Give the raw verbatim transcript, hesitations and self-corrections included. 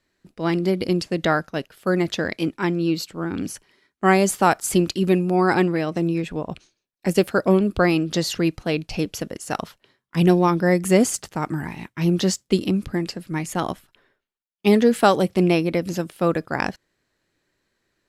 blended into the dark like furniture in unused rooms. Mariah's thoughts seemed even more unreal than usual, as if her own brain just replayed tapes of itself. I no longer exist, thought Mariah. I am just the imprint of myself. Andrew felt like the negatives of photographs.